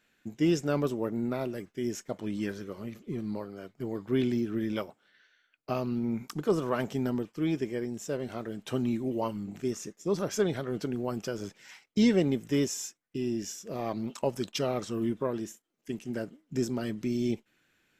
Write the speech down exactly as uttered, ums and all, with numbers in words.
These numbers were not like this a couple of years ago, even more than that. They were really, really low. Um, because of ranking number three, they're getting seven hundred twenty-one visits. Those are seven hundred twenty-one chances. Even if this is um, off the charts, or you're probably thinking that this might be